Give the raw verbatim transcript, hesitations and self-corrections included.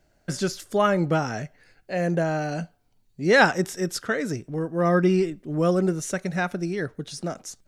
It's just flying by. And uh, yeah, it's it's crazy. We're we're already well into the second half of the year, which is nuts.